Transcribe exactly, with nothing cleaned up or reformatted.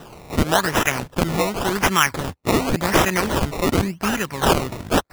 Mother's Day, from Whole Foods Market. Destination, unbeatable food.